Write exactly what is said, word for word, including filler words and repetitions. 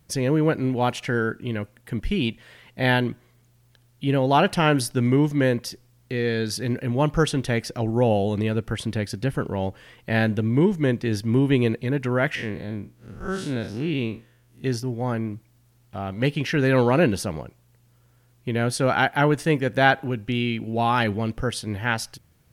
and we went and watched her, you know, compete. And, you know, a lot of times the movement is, and, and one person takes a role and the other person takes a different role, and the movement is moving in, in a direction, and the person that's leading is the one uh, making sure they don't run into someone. You know, so I, I would think that that would be why one person has to